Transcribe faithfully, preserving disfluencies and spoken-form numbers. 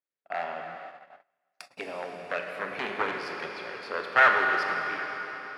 Um, you know, but for me, weight is a concern. So it's probably just going to be